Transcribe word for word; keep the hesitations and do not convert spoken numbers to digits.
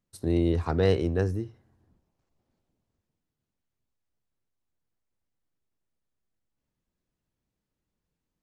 حسني، حماقي، الناس دي.